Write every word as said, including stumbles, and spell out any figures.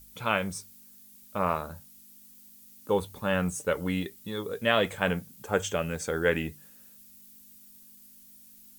times uh, those plans that we, you know, Nally kind of touched on this already.